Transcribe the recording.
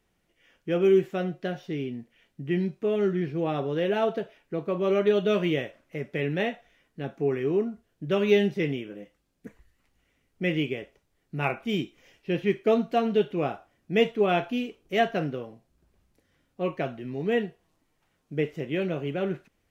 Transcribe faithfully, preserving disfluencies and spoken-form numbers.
Jag vill i fantasin d'un pôle lui jouable de l'autre lo que volorio d'Orient, et pel me, Napoléon, d'Orient s'enivre. Me diguet, Martí, je suis content de toi, mets-toi aquí et attendons. Al cap d'un moment, veig serion arribar